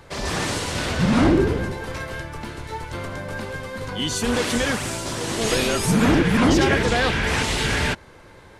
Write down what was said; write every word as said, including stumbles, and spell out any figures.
一瞬で決める。俺が全てフィニッシャーだけだよ。